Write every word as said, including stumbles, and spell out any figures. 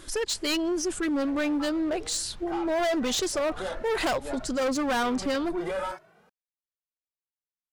such things, if remembering them makes one more ambitious or more helpful to those around him.